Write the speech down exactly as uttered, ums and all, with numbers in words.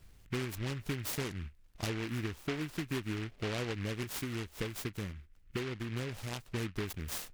There is one thing certain. I will either fully forgive you, or I will never see your face again. There will be no halfway business.